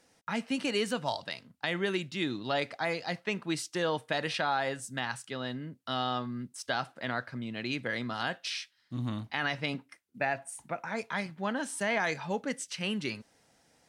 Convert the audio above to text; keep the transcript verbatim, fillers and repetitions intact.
I think it is evolving. I really do. Like, I, I think we still fetishize masculine um, stuff in our community very much. Mm-hmm. And I think that's, but I, I want to say, I hope it's changing.